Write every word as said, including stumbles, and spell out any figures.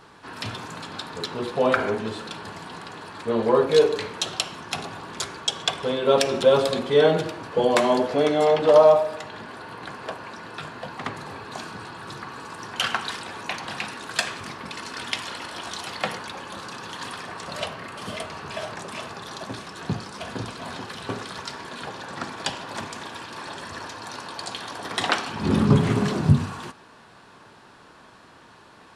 At this point, we're just going to work it, clean it up the best we can, pulling all the Klingons off.